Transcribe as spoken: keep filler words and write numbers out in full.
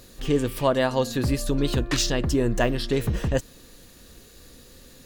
Käse vor der Haustür siehst du mich und ich schneid dir in deine Schläfe. Es